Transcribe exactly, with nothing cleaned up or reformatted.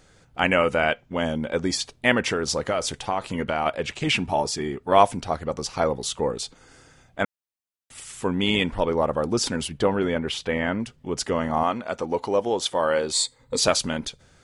I know that when at least amateurs like us are talking about education policy, we're often talking about those high-level scores. And for me and probably a lot of our listeners, we don't really understand what's going on at the local level as far as assessment